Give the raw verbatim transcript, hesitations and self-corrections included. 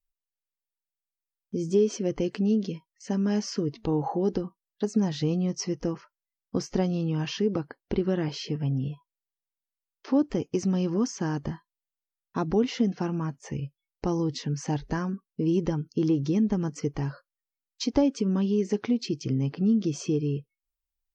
Здесь, в этой книге, самая суть по уходу, размножению цветов, устранению ошибок при выращивании. Фото из моего сада. А больше информации по лучшим сортам, видам и легендам о цветах читайте в моей заключительной книге серии